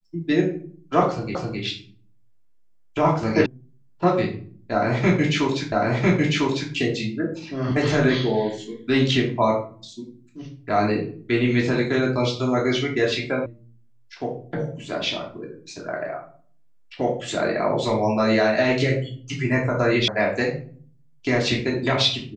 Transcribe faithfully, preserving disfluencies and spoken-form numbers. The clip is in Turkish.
Benim rock'la ge- geçti. Rock'la geçti. Tabii. Yani çoğu Türk, yani çoğu Türk genci gibi Hı. Metallica olsun, Linkin Park olsun. Yani benim Metallica ile tanıştığım arkadaşıma gerçekten çok çok güzel şarkıları mesela ya. Çok güzel ya. O zamanlar yani ergenliğin dibine kadar yaşayan yerde gerçekten ilaç gibi.